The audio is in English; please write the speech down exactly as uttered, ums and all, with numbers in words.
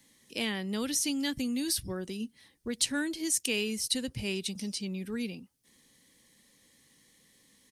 and, noticing nothing newsworthy, returned his gaze to the page and continued reading.